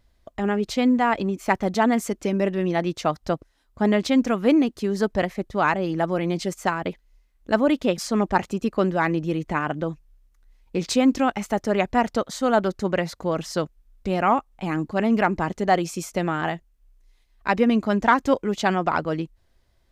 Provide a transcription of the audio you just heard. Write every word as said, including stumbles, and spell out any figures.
È una vicenda iniziata già nel settembre duemiladiciotto, quando il centro venne chiuso per effettuare i lavori necessari. Lavori che sono partiti con due anni di ritardo. Il centro è stato riaperto solo ad ottobre scorso, però è ancora in gran parte da risistemare. Abbiamo incontrato Luciano Bagoli,